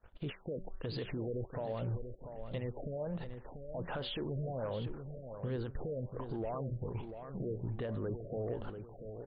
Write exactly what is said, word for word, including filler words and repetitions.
He shook as if he would have fallen. In his hand, I touched it with my own, and his appearance alarmed me with deadly cold.